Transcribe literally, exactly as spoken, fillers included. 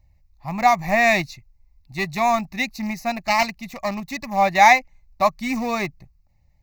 हमरा भय अछि जे जँ अन्तरिक्ष मिशन काल किछु अनुचित भऽ जाय तँ की होयत।